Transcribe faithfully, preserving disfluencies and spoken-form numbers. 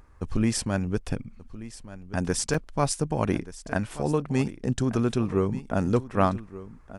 the policeman with him. The policeman with and they stepped past the body and, and followed me into the little room and looked round.